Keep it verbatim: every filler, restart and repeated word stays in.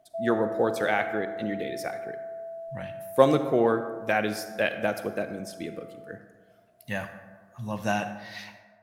your reports are accurate and your data is accurate. Right. From the core, that is that that's what that means to be a bookkeeper. Yeah, I love that.